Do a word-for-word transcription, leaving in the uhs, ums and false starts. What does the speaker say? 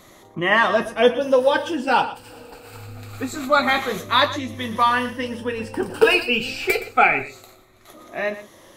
Now, let's open the watches up. This is what happens. Archie's been buying things when he's completely shit-faced. And